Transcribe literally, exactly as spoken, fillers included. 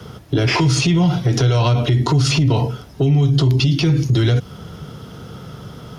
La cofibre est alors appelée cofibre homotopique de la